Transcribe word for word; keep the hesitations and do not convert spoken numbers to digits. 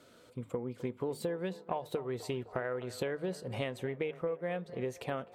Looking for weekly pool service? Also receive priority service, enhanced rebate programs, a discount